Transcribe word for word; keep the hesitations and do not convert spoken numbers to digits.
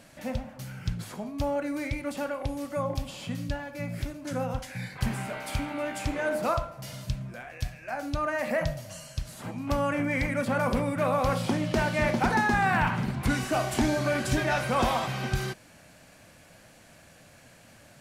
손머리 위로 자랑으로 신나게 흔들어 들썩춤을 추면서 랄랄라 노래해. 손머리 위로 자랑으로 신나게 가자. 들썩춤을 추면서